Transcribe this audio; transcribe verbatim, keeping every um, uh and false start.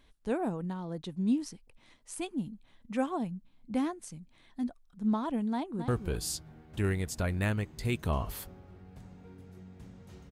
thorough knowledge of music, singing, drawing, dancing, and the modern language. Purpose during its dynamic takeoff.